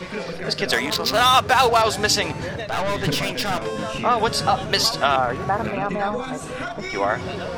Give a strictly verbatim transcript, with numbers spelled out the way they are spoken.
Those kids are useless. Ah, oh, Bow Wow's missing. Bow Wow the chain chomp. Oh, what's up, Miss? Uh, are you Madam Meow Meow? I think you are.